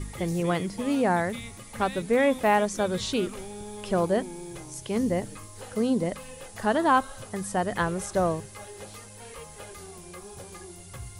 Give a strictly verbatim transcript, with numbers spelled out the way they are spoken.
Then he went into the yard, caught the very fattest of the sheep, killed it, skinned it, cleaned it, cut it up, and set it on the stove.